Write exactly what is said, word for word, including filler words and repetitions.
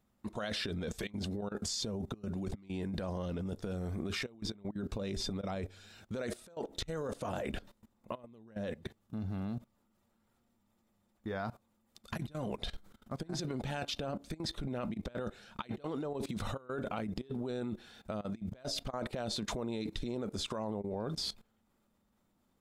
impression that things weren't so good with me and Don, and that the, the show was in a weird place, and that I that I felt terrified on the reg. Mm-hmm. Yeah. I don't. Okay. Things have been patched up. Things could not be better. I don't know if you've heard, I did win uh, the best podcast of twenty eighteen at the Strong Awards.